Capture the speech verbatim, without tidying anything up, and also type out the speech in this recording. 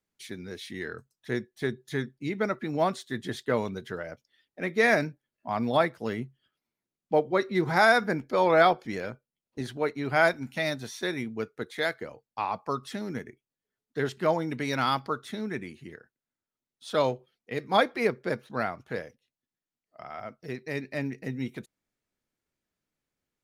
this year to, to, to, even if he wants to just go in the draft. And again, unlikely, but what you have in Philadelphia is what you had in Kansas City with Pacheco, opportunity. There's going to be an opportunity here. So it might be a fifth round pick. Uh, it, and, and, and you could